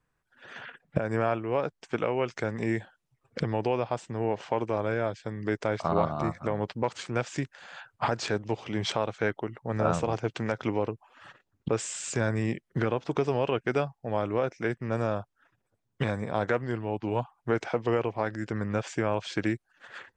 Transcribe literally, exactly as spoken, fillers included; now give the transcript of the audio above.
يعني مع الوقت في الأول كان إيه، الموضوع ده حاسس إن هو فرض عليا عشان بقيت عايش لوحدي. لو اه، ما طبختش لنفسي محدش هيطبخ لي، مش هعرف آكل، وأنا صراحة فاهمك. تعبت من أكل بره. بس يعني جربته كذا مرة كده، ومع الوقت لقيت إن أنا يعني عجبني الموضوع، بقيت أحب أجرب حاجة جديدة من نفسي، معرفش ليه.